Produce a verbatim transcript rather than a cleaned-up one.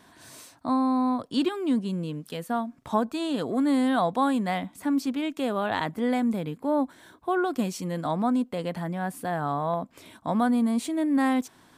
어, 이육육이 님께서 버디 오늘 어버이날 삼십일 개월 아들냄 데리고 홀로 계시는 어머니 댁에 다녀왔어요. 어머니는 쉬는 날